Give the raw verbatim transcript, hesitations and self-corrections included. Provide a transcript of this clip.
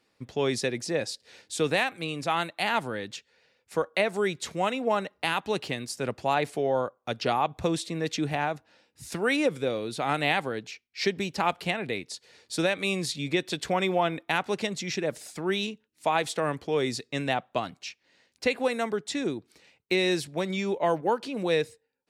employees that exist. So that means on average, for every twenty-one applicants that apply for a job posting that you have, three of those on average should be top candidates. So that means you get to twenty-one applicants, you should have three five-star employees in that bunch. Takeaway number two is when you are working with